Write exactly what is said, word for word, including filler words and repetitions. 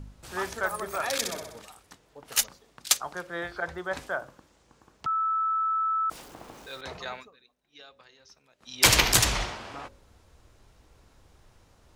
credit card দিবা প্রত্যেক মাসে আমাকে ক্রেডিট কার্ড দিবে একটা তাহলে কি আমাদের ইয়া ভাই আছে না ইয়া